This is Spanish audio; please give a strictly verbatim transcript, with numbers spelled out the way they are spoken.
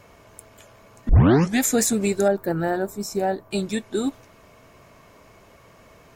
El vídeo fue subido al canal oficial en YouTube.